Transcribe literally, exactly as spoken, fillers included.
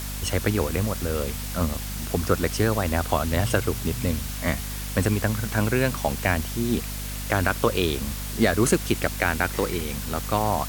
ใช้ประโยชน์ได้หมดเลยเออผมจดเลคเชอร์ไว้นะพอเนี้ยสรุปนิดนึงอ่ะมันจะมีทั้งทั้งเรื่องของการที่การรักตัวเองอย่ารู้สึกผิดกับการรักตัวเองแล้วก็